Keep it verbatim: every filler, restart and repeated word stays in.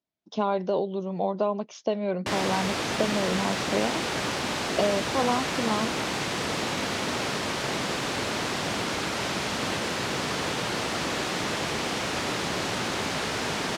kârda olurum, orada olmak istemiyorum, para vermek istemiyorum her şeye, eee, falan filan.